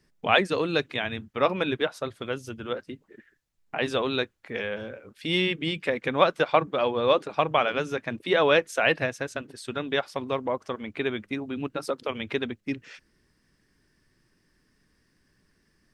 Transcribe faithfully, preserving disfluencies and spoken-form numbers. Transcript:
وعايز اقول لك يعني برغم اللي بيحصل في غزة دلوقتي، عايز اقول لك آه، في بي ك- كان وقت حرب او وقت الحرب على غزة، كان في اوقات ساعتها اساسا في السودان بيحصل ضرب اكتر من كده بكتير، وبيموت ناس اكتر من كده بكتير.